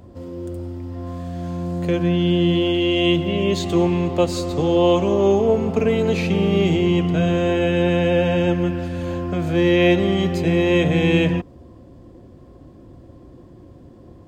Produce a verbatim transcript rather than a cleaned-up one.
Christum pastorum principem venite